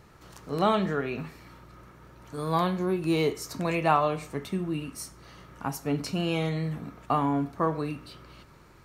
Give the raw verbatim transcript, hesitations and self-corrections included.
Laundry. Laundry gets twenty dollars for two weeks. I spend ten dollars um, per week.